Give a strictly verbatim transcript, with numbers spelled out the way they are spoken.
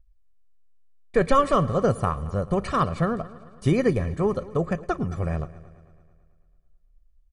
这张尚德的嗓子都岔了声了，急得眼珠子都快瞪出来了。